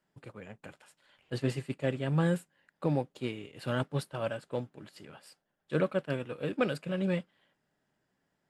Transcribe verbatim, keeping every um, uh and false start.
que juegan cartas. Lo especificaría más como que son apostadoras compulsivas. Yo lo catalogo, eh, bueno, es que el anime